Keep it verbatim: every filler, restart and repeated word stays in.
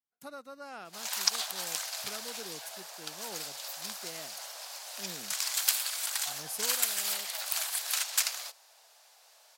ただただマッシュがこうプラモデルを作ってるのを俺が見て、うん、楽しそうだね